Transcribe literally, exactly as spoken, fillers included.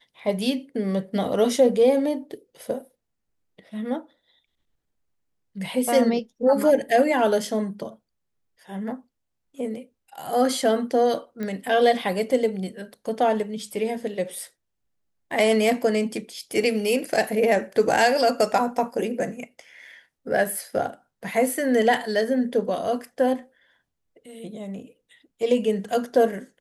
حديد متنقرشة جامد ف... فاهمة؟ بحيث ان فاهمك طبعا. اوفر قوي على شنطة. فاهمة؟ يعني اه الشنطة من اغلى الحاجات اللي بن... القطع اللي بنشتريها في اللبس، ايا يكن انتي بتشتري منين، فهي بتبقى اغلى قطعة تقريبا يعني. بس فبحس ان لا، لازم تبقى اكتر يعني، إليجنت اكتر.